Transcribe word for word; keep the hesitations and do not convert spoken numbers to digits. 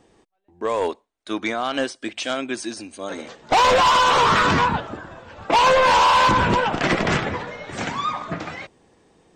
Bro, to be honest, Big Chungus isn't funny.